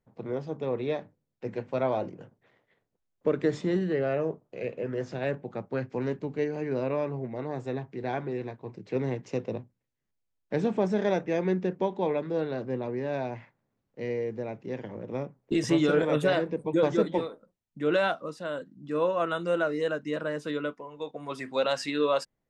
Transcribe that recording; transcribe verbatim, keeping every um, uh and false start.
poner esa teoría de que fuera válida. Porque si ellos llegaron eh, en esa época, pues ponle tú que ellos ayudaron a los humanos a hacer las pirámides, las construcciones, etcétera. Eso fue hace relativamente poco, hablando de la, de la vida eh, de la Tierra, ¿verdad? Y Eso fue sí, yo, hace o sea, relativamente poco, yo, hace yo, poco. yo, yo le, o sea, yo hablando de la vida de la Tierra, eso yo le pongo como si fuera sido hace